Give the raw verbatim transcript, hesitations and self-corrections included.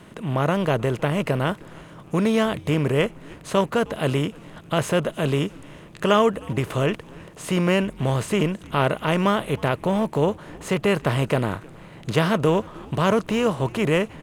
ᱢᱟᱨᱟᱝ ᱜᱟᱫᱮᱞ ᱛᱟᱦᱮᱸ ᱠᱟᱱᱟ᱾ ᱩᱱᱤᱭᱟᱜ ᱴᱤᱢ ᱨᱮ ᱥᱚᱣᱠᱚᱛ ᱟᱞᱤ, ᱟᱥᱟᱫ ᱟᱞᱤ, ᱠᱞᱟᱩᱰ ᱰᱤᱯᱷᱟᱞᱴ, ᱥᱤᱢᱮᱱ ᱢᱚᱦᱥᱤᱱ ᱟᱨ ᱟᱭᱢᱟ ᱮᱴᱟᱜ ᱠᱚᱦᱚᱸ ᱠᱚ ᱥᱮᱴᱮᱨ ᱛᱟᱦᱮᱸ ᱠᱟᱱᱟ, ᱡᱟᱦᱟᱸ ᱫᱚ ᱵᱷᱟᱨᱚᱛᱤᱭᱚ ᱦᱚᱠᱤ ᱨᱮ